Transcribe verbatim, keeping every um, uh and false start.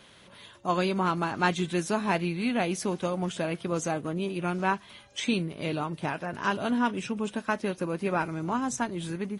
آقای محمد مجیدرضا حریری رئیس اتاق مشترک بازرگانی ایران و چین اعلام کردن. الان هم ایشون پشت خط ارتباطی برنامه ما هستن. اجازه بدید